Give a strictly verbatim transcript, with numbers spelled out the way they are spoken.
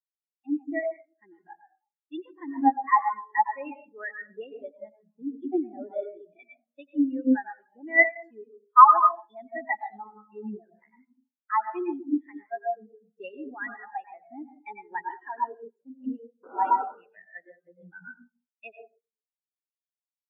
Enter Hanubba. Think of Hanubba as an upgrade to your M B A business and didn't even know that it needed, taking you from beginner to polished and professional in no time. I've been using Hanubba since day one of my business, and let me tell you, it's been a lifesaver for this busy mom. It's